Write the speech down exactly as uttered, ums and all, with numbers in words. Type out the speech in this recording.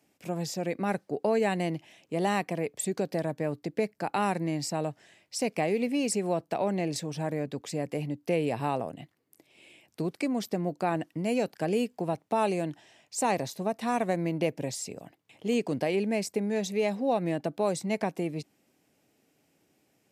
professori Markku Ojanen ja lääkäri-psykoterapeutti Pekka Aarniensalo sekä yli viisi vuotta onnellisuusharjoituksia tehnyt Teija Halonen. Tutkimusten mukaan ne, jotka liikkuvat paljon, sairastuvat harvemmin depressioon. Liikunta ilmeisesti myös vie huomiota pois negatiivisista